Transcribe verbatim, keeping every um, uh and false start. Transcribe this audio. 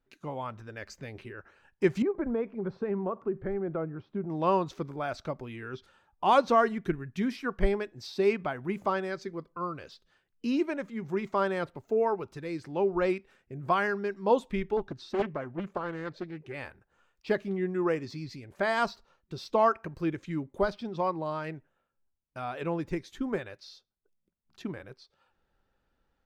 go on to the next thing here. If you've been making the same monthly payment on your student loans for the last couple of years, odds are you could reduce your payment and save by refinancing with Earnest. Even if you've refinanced before, with today's low rate environment, most people could save by refinancing again. Checking your new rate is easy and fast. To start, complete a few questions online. Uh, it only takes two minutes. Two minutes.